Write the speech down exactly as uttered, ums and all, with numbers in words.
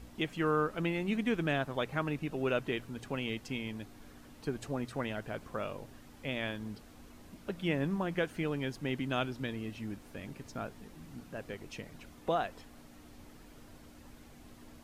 if you're, I mean, and you can do the math of like how many people would update from the twenty eighteen to the twenty twenty iPad Pro, and again, my gut feeling is maybe not as many as you would think. It's not that big a change, but